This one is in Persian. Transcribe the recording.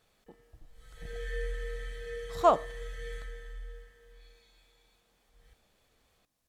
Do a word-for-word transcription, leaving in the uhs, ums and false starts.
خب